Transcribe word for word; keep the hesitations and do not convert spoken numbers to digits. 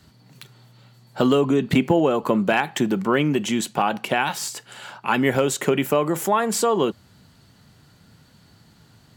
Hello, good people. Welcome back to the Bring the Juice podcast. I'm your host, Cody Felger, flying solo.